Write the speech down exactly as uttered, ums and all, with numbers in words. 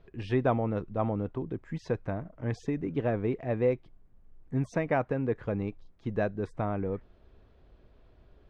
j'ai dans mon, dans mon auto depuis ce temps un C D gravé avec une cinquantaine de chroniques qui datent de ce temps-là.